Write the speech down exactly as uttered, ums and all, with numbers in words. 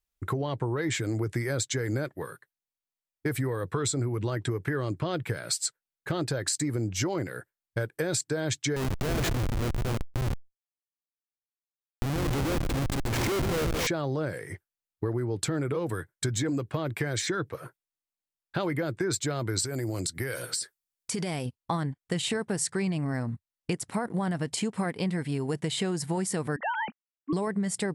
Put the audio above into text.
cooperation with the S J Network. If you are a person who would like to appear on podcasts, contact Stephen Joyner at s j Chalet, where we will turn it over to Jim the Podcast Sherpa. How he got this job is anyone's guess. Today, on The Sherpa Screening Room, it's part one of a two-part interview with the show's voiceover guy, Lord Mister